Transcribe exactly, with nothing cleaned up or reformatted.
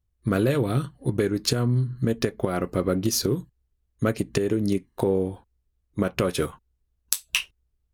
Malewa obedo cam me tekwaro pa Bagiso ma kitedo nyig koo matoco.